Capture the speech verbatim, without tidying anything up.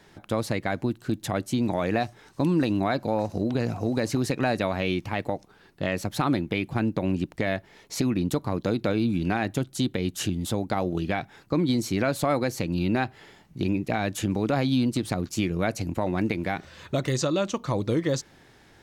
咗世界盃決賽之外呢，咁另外一個好嘅好嘅消息呢，就係泰國嘅十三名被困洞穴嘅少年足球隊隊員呢，卒之被全數救回嘅。咁現時呢，所有嘅成員呢，仍誒全部都喺醫院接受治療嘅，情況穩定㗎。嗱，其實咧足球隊嘅